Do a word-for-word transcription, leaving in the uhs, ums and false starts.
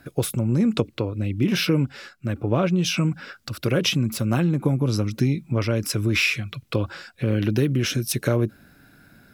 основним, тобто найбільшим, найповажнішим, то в Туреччині національний конкурс завжди вважається вище. Тобто людей більше цікавить